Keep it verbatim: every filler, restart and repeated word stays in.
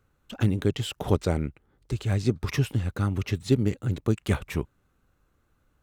سُہ انہِ گٔٹِس کھوژان تِکیازِ بہٕ چھُس نہٕ ہیکان وُچھِتھ زِ مےٚ ٲندۍ پٔکۍ کیاہ چھُ۔